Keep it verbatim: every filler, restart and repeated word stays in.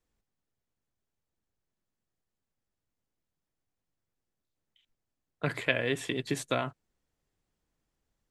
Ok, sì, ci sta.